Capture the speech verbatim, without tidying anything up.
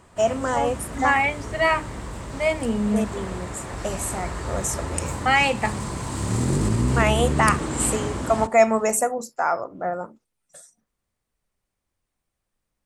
Ser maestra. Maestra de niños. De niños, exacto, eso mismo. Maeta. Maeta, sí, como que me hubiese gustado, ¿verdad?